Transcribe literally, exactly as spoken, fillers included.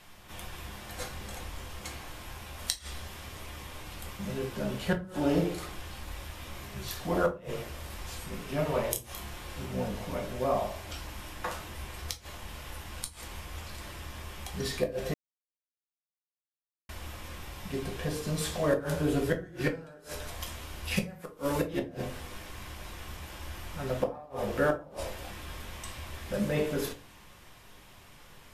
Get it done carefully and squarely. Generally, it's going quite well. Just got to take, get the piston square. There's a very generous chamfer early in on the bottom of the barrel that make this